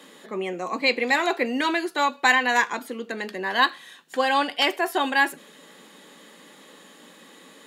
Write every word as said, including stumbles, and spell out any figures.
Recomiendo. Ok, primero lo que no me gustó para nada, absolutamente nada, fueron estas sombras